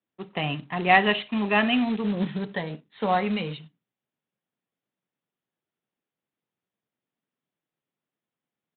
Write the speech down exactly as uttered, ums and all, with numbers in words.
Tem. Aliás, acho que em lugar nenhum do mundo tem. Só aí mesmo.